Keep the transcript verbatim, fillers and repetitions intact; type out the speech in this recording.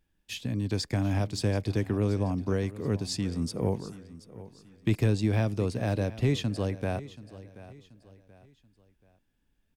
And you just kind of have to say, I have to take a really long break or the season's over. Because you have those adaptations like that.